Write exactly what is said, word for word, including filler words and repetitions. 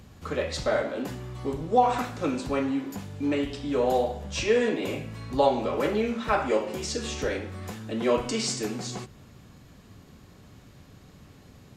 could experiment with what happens when you make your journey longer, when you have your piece of string and your distance